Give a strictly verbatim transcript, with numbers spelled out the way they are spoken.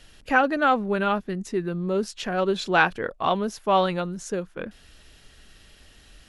Kalganov went off into the most childish laughter, almost falling on the sofa.